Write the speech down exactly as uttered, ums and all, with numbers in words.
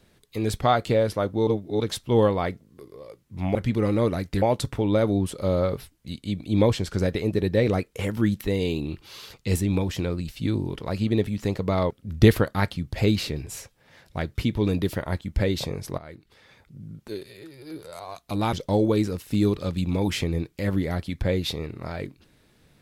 in this podcast, like we'll we'll explore like more people don't know, like there are multiple levels of e- emotions, because at the end of the day, like everything is emotionally fueled. Like even if you think about different occupations, like people in different occupations, like a lot is always a field of emotion in every occupation. Like